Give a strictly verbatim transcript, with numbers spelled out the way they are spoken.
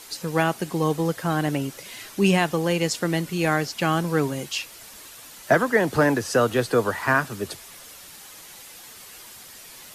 throughout the global economy. We have the latest from N P R's John Ruwitch. Evergrande planned to sell just over half of its